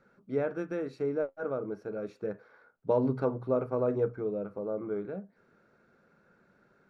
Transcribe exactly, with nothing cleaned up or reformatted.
Bir yerde de şeyler var mesela işte ballı tavuklar falan yapıyorlar falan böyle.